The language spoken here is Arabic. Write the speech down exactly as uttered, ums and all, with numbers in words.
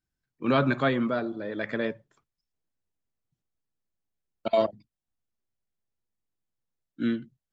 ونقعد نقيم بقى ال- الاكلات. اه. امم